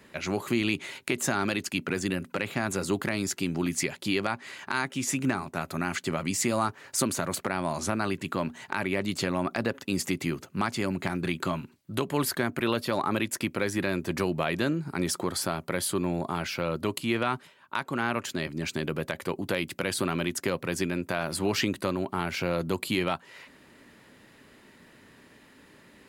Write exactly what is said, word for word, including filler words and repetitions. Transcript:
Až vo chvíli, keď sa americký prezident prechádza s ukrajinským v uliciach Kyjeva a aký signál táto návšteva vysiela, som sa rozprával s analytikom a riaditeľom Adept Institute Matejom Kandríkom. Do Poľska priletel americký prezident Joe Biden a neskôr sa presunul až do Kyjeva. Ako náročné je v dnešnej dobe takto utajiť presun amerického prezidenta z Washingtonu až do Kyjeva?